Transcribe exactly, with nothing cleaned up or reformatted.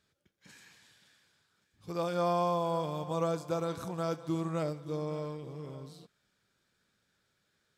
خدایا ما را از در خونت دور ننداز.